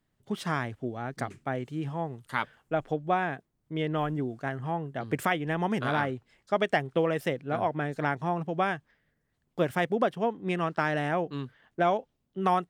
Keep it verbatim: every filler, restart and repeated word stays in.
ผู้ชายผัวกลับไปที่ห้องแล้วพบว่าเมียนอนอยู่กลางห้องแต่ปิดไฟอยู่นะมองไม่เห็นอะไรก็ไปแต่งตัวอะไรเสร็จแล้วออกมากลางห้องแล้วพบว่าเปิดไฟปุ๊บแบบว่าเมียนอนตายแล้วแล้วนอน